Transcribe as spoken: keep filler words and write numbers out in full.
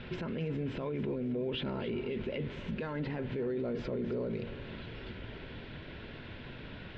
If something is insoluble in water, it's, it's going to have very low solubility.